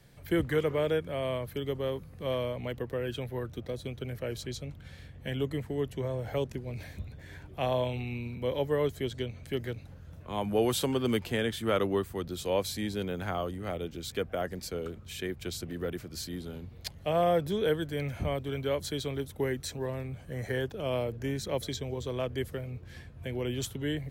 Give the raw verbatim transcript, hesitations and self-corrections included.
I feel good about it. I uh, feel good about uh, my preparation for two thousand twenty-five season and looking forward to have a healthy one. um, but overall, it feels good. Feel good. Um, what were some of the mechanics you had to work for this offseason and how you had to just get back into shape just to be ready for the season? Uh, do everything uh, during the offseason, lift weights, run, and hit. Uh, this offseason was a lot different than what it used to be.